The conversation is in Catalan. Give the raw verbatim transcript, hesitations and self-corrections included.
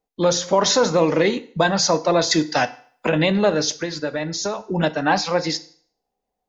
Les forces del rei van assaltar la ciutat, prenent-la després de vèncer una tenaç resistència.